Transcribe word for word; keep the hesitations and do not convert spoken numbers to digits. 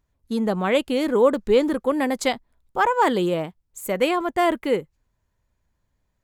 இந்த மழைக்கு ரோடு பேந்திருக்கும்னு நினைச்சேன், பரவாயில்லையே சிதையாம தான் இருக்கு.